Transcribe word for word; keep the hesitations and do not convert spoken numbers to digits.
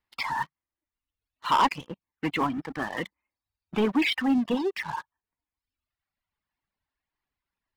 her. Hardly, rejoined the bird. They wish to engage her.